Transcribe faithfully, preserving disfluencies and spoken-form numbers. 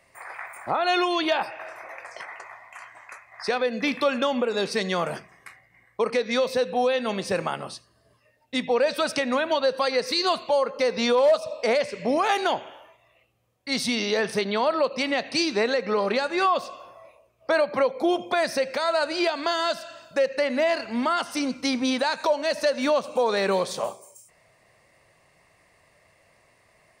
Aleluya. Sea bendito el nombre del Señor, porque Dios es bueno, mis hermanos. Y por eso es que no hemos desfallecido, porque Dios es bueno. Y si el Señor lo tiene aquí, denle gloria a Dios. Pero preocúpese cada día más de tener más intimidad con ese Dios poderoso.